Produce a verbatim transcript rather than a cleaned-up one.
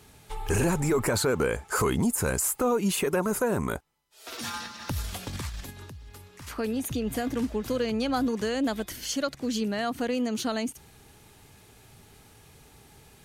Radio Kaszebę, Chojnice sto i siedem F M. W Chojnickim Centrum Kultury nie ma nudy, nawet w środku zimy. O feryjnym szaleństwie